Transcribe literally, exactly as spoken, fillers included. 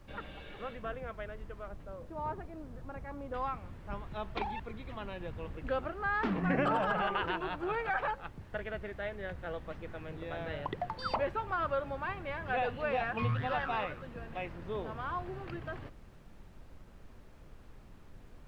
Lo di Bali ngapain aja coba kasih tahu? Cuma masakin mereka mie doang. Sama uh, pergi-pergi kemana aja kalau pergi? Gak pernah. Gue kan. Ntar kita ceritain ya kalau pas kita main ke pantai ya. Besok malah baru mau main ya, nggak ada gue ya. Mending kita pai, pai susu. Gak mau, gue mau beli tas.